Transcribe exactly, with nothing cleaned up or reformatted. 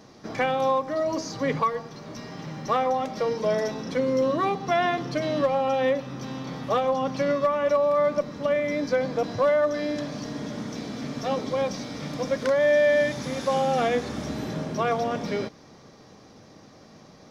Cowgirl, sweetheart, I want to learn to rope and to ride. I want to ride o'er the plains and the prairies, out west of the Great Divide. I want to